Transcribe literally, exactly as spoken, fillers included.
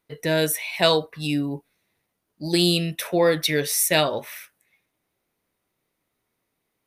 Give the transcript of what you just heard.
it does help you lean towards yourself.